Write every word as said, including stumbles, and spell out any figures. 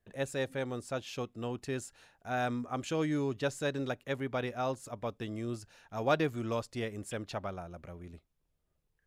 S A F M on such short notice. Um, I'm sure you just said, in like everybody else, about the news. Uh, what have you lost here in Sem Chabalala, Brawili?